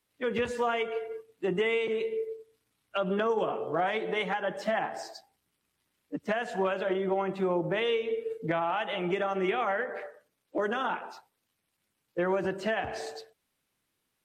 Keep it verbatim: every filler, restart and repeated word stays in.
You know, just like the day of Noah, right? They had a test. The test was, are you going to obey God and get on the ark or not? There was a test.